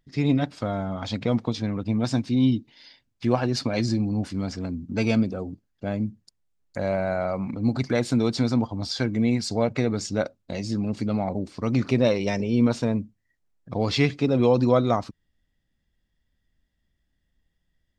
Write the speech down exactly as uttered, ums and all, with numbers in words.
كتير هناك، فعشان كده ما كنتش منهم. لكن مثلا في في واحد اسمه عز المنوفي مثلا، ده جامد قوي، فاهم؟ آه ممكن تلاقي السندوتش مثلا ب خمستاشر جنيه صغير كده، بس لا، عز المنوفي ده معروف راجل كده، يعني ايه مثلا، هو شيخ كده بيقعد يولع في